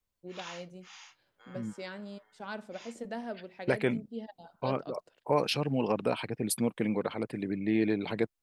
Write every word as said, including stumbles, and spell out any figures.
وده عادي. مم. بس يعني مش عارفة، بحس دهب والحاجات لكن دي فيها اه، مواد لا، أكتر. اه شرم والغردقه حاجات السنوركلينج والرحلات اللي بالليل، الحاجات